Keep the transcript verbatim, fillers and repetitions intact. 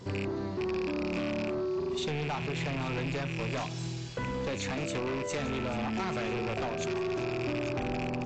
星云大师宣扬人间佛教，在全球建立了二百多个道场。